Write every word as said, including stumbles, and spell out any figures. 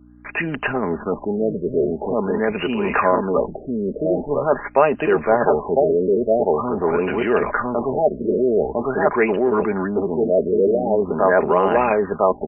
Two tongues must inevitably come inevitably conflict. Kings will have spite their battles against their battles of linguistic conflict. And perhaps the world, and perhaps the urban reason that lies about the lies about the